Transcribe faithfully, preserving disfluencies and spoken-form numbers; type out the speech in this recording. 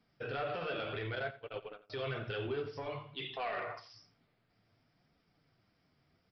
Se trata de la primera colaboración entre Wilson y Parks.